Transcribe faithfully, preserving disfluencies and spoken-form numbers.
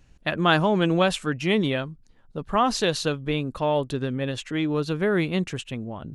At my home in West Virginia, the process of being called to the ministry was a very interesting one.